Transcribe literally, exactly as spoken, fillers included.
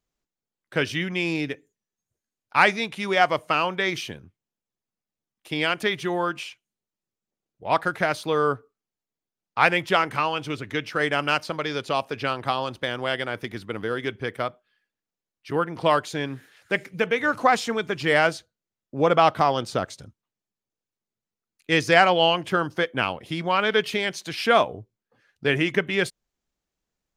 Because you need, I think you have a foundation. Keontae George, Walker Kessler. I think John Collins was a good trade. I'm not somebody that's off the John Collins bandwagon. I think has been a very good pickup. Jordan Clarkson. The, the bigger question with the Jazz, what about Colin Sexton? Is that a long-term fit now? He wanted a chance to show that he could be a